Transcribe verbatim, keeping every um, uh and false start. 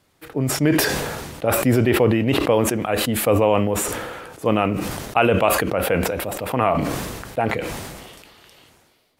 uns mit, dass diese D V D nicht bei uns im Archiv versauern muss, sondern alle Basketballfans etwas davon haben. Danke.